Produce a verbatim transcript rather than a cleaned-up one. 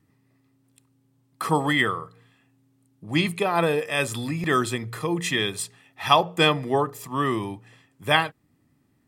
career, we've got to, as leaders and coaches, help them work through that